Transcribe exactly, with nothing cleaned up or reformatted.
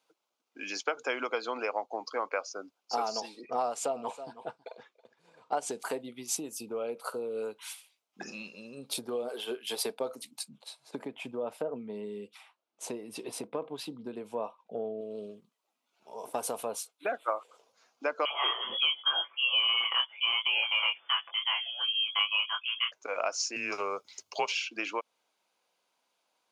J'espère que tu as eu l'occasion de les rencontrer en personne. Ça ah aussi. non, ah, ça non. Ça, non. Ah, c'est très difficile. Tu dois être... Euh, tu dois, je ne sais pas ce que tu dois faire, mais c'est, c'est pas possible de les voir en, en face à face. D'accord. D'accord. Assez euh, proche des joueurs.